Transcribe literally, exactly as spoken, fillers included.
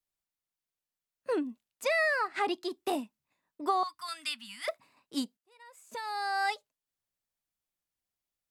うん、じゃあ張り切って合コンデビューいってらっしゃい。